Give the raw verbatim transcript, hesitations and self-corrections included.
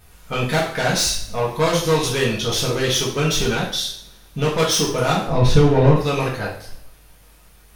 En cap cas, el cost dels béns o serveis subvencionats no pot superar el seu valor de mercat.